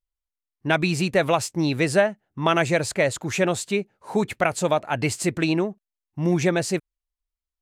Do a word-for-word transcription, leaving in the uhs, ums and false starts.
Nabízíte vlastní vize, manažerské zkušenosti, chuť pracovat a disciplínu? Můžeme si